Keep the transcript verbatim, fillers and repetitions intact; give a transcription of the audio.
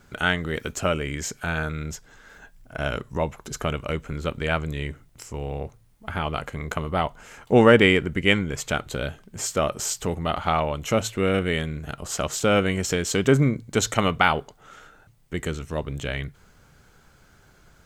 angry at the Tullys, and uh, Rob just kind of opens up the avenue for how that can come about. Already at the beginning of this chapter, it starts talking about how untrustworthy and how self-serving it is. So it doesn't just come about because of Rob and Jane.